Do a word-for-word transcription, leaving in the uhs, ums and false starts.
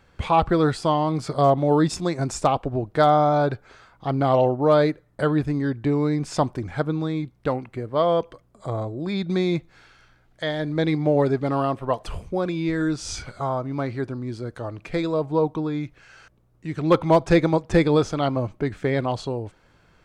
popular songs uh, more recently. Unstoppable God, I'm Not All Right, Everything You're Doing, Something Heavenly, Don't Give Up, uh, Lead Me, and many more. They've been around for about twenty years. Um, you might hear their music on K-Love locally. You can look them up, take them up, take a listen. I'm a big fan. Also,